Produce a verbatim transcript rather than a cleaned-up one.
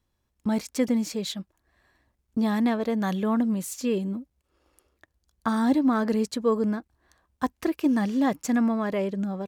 മരിച്ചതിനുശേഷം ഞാൻ അവരെ നല്ലോണം മിസ് ചെയ്യുന്നു. ആരും ആഗ്രഹിച്ചുപോകുന്ന അത്രയ്ക്ക് നല്ല അച്ഛനമ്മമാരായിരുന്നു അവർ.